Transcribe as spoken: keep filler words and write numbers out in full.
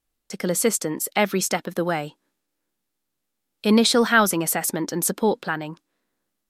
practical assistance every step of the way. Initial housing assessment and support planning.